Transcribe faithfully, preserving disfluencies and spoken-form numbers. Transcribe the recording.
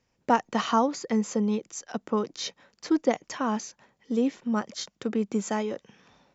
but the House and Senate's approach to that task leave much to be desired